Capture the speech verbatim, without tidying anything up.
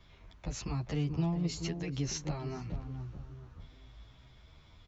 посмотреть новости Дагестана.